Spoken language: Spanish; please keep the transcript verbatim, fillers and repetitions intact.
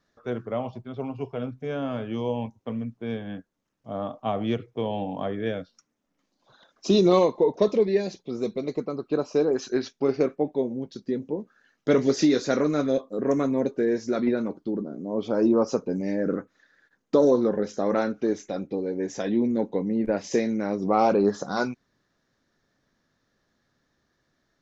Pero vamos, si tienes alguna sugerencia, yo totalmente ah, abierto a ideas. Sí, no, cu- cuatro días, pues depende qué tanto quieras hacer, es, es, puede ser poco o mucho tiempo, pero pues sí, o sea, Roma, no- Roma Norte es la vida nocturna, ¿no? O sea, ahí vas a tener todos los restaurantes, tanto de desayuno, comida, cenas, bares,